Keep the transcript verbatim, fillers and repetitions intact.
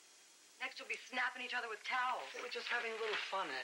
Next, you'll be snapping each other with towels. We're just having a little fun, Ed.